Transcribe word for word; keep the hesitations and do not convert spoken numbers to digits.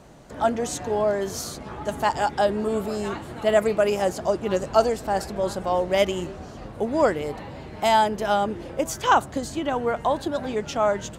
Underscores the fa a movie that everybody has, you know, the other festivals have already awarded. And um, it's tough because, you know, we're ultimately you're charged